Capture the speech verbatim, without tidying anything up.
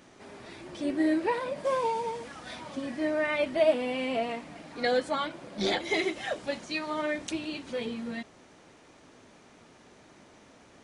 Keep it right there, keep it right there. You know the song? Yeah. But you won't repeat, play with.